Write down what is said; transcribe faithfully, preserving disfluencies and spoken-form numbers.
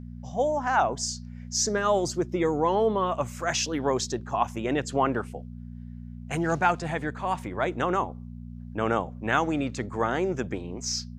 The whole house smells with the aroma of freshly roasted coffee, and it's wonderful. And you're about to have your coffee, right? No, no, no, no. Now we need to grind the beans